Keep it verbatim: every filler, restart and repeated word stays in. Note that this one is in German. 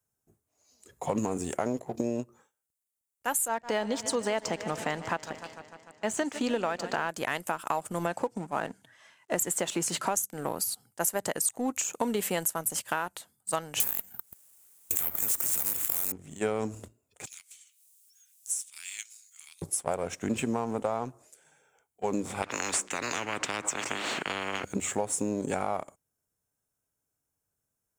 Konnte man sich angucken. Das sagt der nicht so sehr Techno-Fan Patrick. Es sind viele Leute da, die einfach auch nur mal gucken wollen. Es ist ja schließlich kostenlos. Das Wetter ist gut, um die vierundzwanzig Grad, Sonnenschein. Ich glaube, insgesamt waren wir zwei, zwei, drei Stündchen waren wir da und hatten uns dann aber tatsächlich äh, entschlossen, ja,